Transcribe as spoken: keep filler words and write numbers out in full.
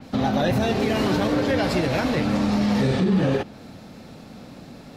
La cabeza del tiranosaurio era así de grande.